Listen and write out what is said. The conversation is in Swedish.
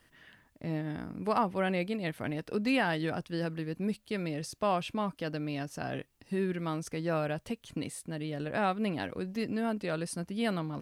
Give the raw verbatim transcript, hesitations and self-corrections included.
eh, vår, vår egen erfarenhet. Och det är ju att vi har blivit mycket mer sparsmakade med så här, hur man ska göra tekniskt när det gäller övningar. Och det, nu har inte jag lyssnat igenom allt